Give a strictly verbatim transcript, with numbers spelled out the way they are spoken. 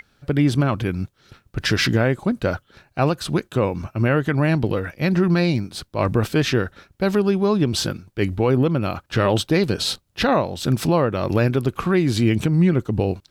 Japanese Mountain, Patricia Giaquinta, Alex Whitcomb, American Rambler, Andrew Maines, Barbara Fisher, Beverly Williamson, Big Boy Limina, Charles Davis. Charles, in Florida, land of the crazy and communicable.